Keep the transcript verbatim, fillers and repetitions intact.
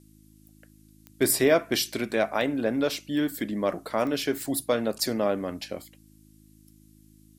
Bisher bestritt er ein Länderspiel für die marokkanische Fußballnationalmannschaft.